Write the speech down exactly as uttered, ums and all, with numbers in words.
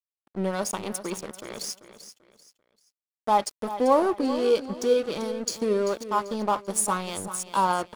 neuroscience researchers. But before we dig into talking about the science of